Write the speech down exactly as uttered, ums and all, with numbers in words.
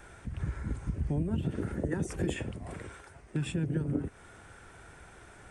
Onlar yaz kış yaşayabiliyorlar.